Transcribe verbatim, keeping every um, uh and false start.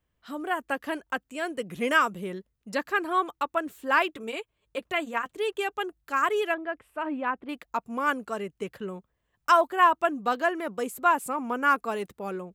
हमरा तखन अत्यन्त घृणा भेल जखन हम अपन फ्लाइटमे एकटा यात्रीकेँ अपन कारी रङ्गक सह यात्रीक अपमान करैत देखलहुँ आ ओकरा अपन बगलमे बैसबासँ मना करैत पओलहुँ।